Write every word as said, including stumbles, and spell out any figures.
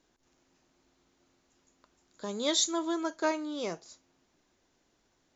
конечно вы наконец